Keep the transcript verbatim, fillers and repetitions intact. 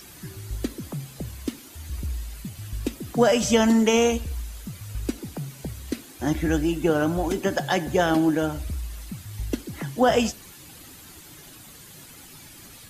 Wah isyan deh. Ah, sudah hijau lah. Mau kita tak ajar muda. Wah isyan.